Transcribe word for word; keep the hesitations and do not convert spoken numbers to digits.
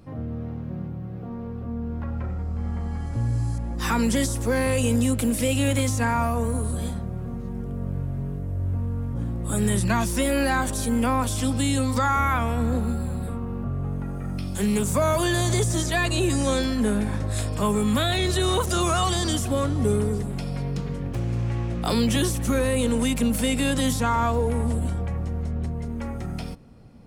I'm just praying you can figure this out. When there's nothing left, you know I should be around. And if all of this is dragging you under, I'll remind you of the road and its wonder. I'm just praying we can figure this out.